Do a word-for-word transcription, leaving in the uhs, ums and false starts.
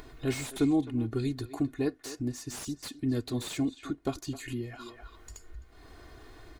L'ajustement d'une bride complète nécessite une attention toute particulière.